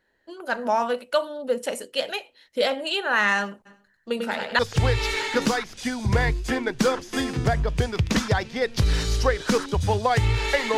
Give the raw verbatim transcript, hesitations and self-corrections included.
gắn bó với cái công việc chạy sự kiện ấy, thì em nghĩ là mình phải đọc.